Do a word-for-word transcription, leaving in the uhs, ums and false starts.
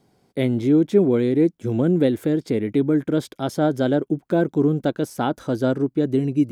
एन.जी.ओं.चे वळेरेंत human welfare charitable trust आसा जाल्यार उपकार करून ताका सात हजार रुपया देणगी दी.